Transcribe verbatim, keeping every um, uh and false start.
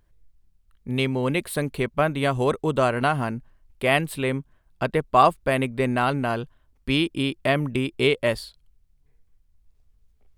Mnemonic ਸੰਖੇਪਾਂ ਦੀਆਂ ਹੋਰ ਉਦਾਹਰਣਾਂ ਹਨ ਕੈਨ ਸਲਿਮ ਅਤੇ ਪਾਵਪੈਨਿਕ ਦੇ ਨਾਲ ਨਾਲ ਪੀ E M D A S.